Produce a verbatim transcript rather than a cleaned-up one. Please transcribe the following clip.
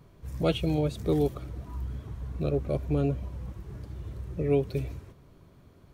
Бачимо ось пилок на руках в мене жовтий.